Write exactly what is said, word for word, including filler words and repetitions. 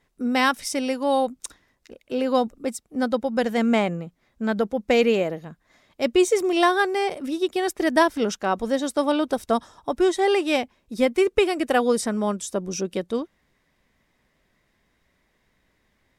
με άφησε λίγο, λίγο έτσι, να το πω μπερδεμένη, να το πω περίεργα. Επίσης μιλάγανε, βγήκε και ένας τριαντάφυλλος κάπου, δεν σας το βάλω ούτε αυτό, ο οποίος έλεγε γιατί πήγαν και τραγούδισαν μόνοι τους τα μπουζούκια του.